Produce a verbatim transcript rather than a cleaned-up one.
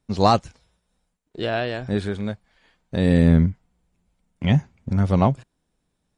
ons lad. Ja, ja. Det synes jeg. Øh, ja, den har for now.